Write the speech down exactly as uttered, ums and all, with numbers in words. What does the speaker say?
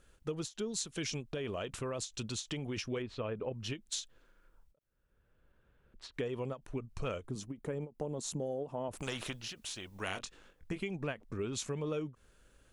There was still sufficient daylight for us to distinguish wayside objects. It gave an upward perk as we came upon a small, half-naked gypsy brat picking blackberries from a low